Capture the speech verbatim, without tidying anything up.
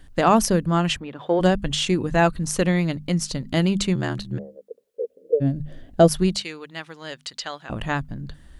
They also admonish me to hold up and shoot without considering an instant any two mounted men of the description given, else we two would never live to tell how it happened.